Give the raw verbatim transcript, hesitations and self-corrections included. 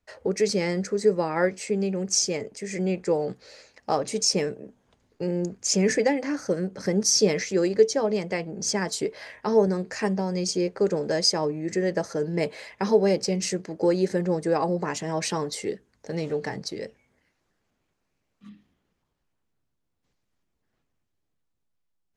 我之前出去玩儿，去那种潜，就是那种，呃，去潜，嗯，潜水，但是它很很浅，是由一个教练带着你下去，然后我能看到那些各种的小鱼之类的，很美。然后我也坚持不过一分钟，我就要，我马上要上去的那种感觉。